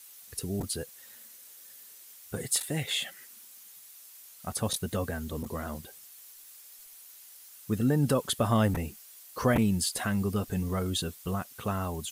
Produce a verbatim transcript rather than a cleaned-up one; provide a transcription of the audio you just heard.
towards it. But it's fish. I toss the dog end on the ground. With lindocks behind me, cranes tangled up in rows of black clouds